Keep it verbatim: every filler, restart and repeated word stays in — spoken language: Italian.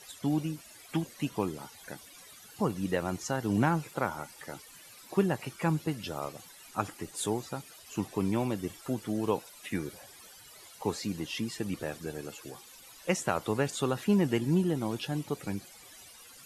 studi tutti con l'H. Poi vide avanzare un'altra H, quella che campeggiava, altezzosa, sul cognome del futuro Führer. Così decise di perdere la sua. È stato verso la fine del millenovecentotrenta.